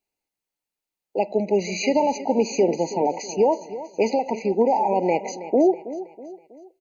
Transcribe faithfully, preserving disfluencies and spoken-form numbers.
La composició de les comissions de selecció és la que figura a l'annex u.